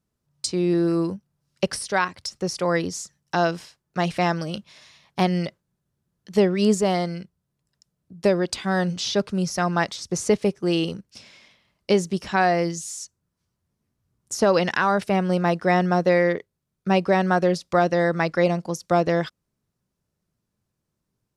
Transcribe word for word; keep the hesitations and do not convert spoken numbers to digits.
to extract the stories of my family. And the reason the return shook me so much specifically is because, so in our family, my grandmother, my grandmother's brother, my great uncle's brother